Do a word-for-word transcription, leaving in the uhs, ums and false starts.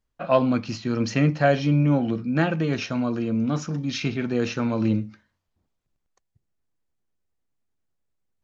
almak istiyorum. Senin tercihin ne olur? Nerede yaşamalıyım? Nasıl bir şehirde yaşamalıyım?